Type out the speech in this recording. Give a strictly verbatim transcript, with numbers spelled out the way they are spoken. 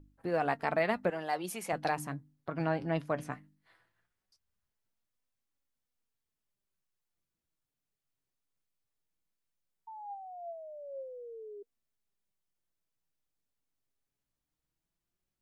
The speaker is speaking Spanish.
rápido a la carrera, pero en la bici se atrasan porque no, hay- no hay fuerza.